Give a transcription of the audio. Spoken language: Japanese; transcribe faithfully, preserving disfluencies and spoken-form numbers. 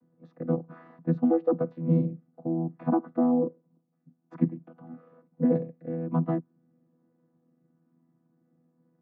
ですけど、でその人たちにこうキャラクターをつけていったと。で、えー、また